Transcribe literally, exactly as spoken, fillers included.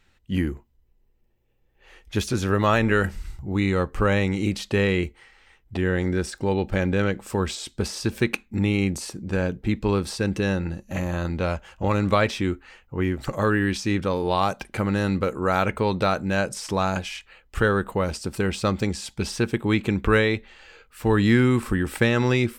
you. Just as a reminder, we are praying each day during this global pandemic for specific needs that people have sent in. And uh, I want to invite you, we've already received a lot coming in, but radical.net slash prayer requests. If there's something specific we can pray for you, for your family,